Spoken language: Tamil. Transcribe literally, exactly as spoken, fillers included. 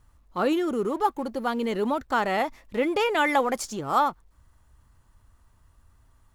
ஐநூறு ரூபா குடுத்து வாங்கின ரிமோட் கார ரெண்டே நாள்ல உடைச்சிட்டியா?